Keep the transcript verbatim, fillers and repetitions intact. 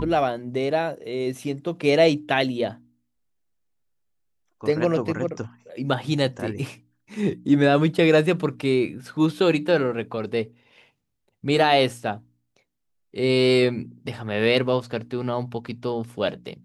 la bandera, eh, siento que era Italia. Tengo, no Correcto, tengo, correcto. Italia. imagínate. Y me da mucha gracia porque justo ahorita lo recordé. Mira esta. Eh, déjame ver, voy a buscarte una un poquito fuerte.